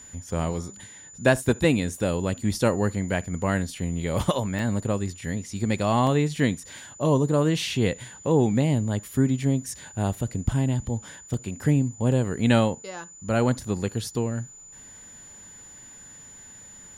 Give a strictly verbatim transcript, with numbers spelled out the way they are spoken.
So I was, that's the thing is though, like you start working back in the bar industry and you go, oh man, look at all these drinks. You can make all these drinks. Oh, look at all this shit. Oh man, like fruity drinks, uh, fucking pineapple, fucking cream, whatever, you know? Yeah. But I went to the liquor store.